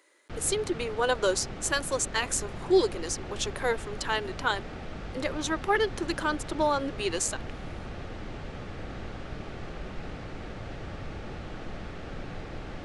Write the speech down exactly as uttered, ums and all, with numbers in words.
It seemed to be one of those senseless acts of hooliganism which occur from time to time, and it was reported to the constable on the beat as such.